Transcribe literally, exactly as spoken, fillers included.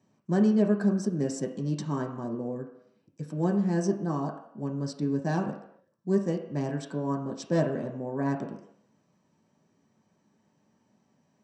Money never comes amiss at any time, my lord. If one has it not, one must do without it. With it, matters go on much better and more rapidly.